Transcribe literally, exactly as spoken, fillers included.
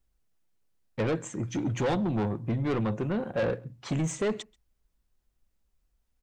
Evet, Jo- John mu? Bilmiyorum adını. Ee, kilise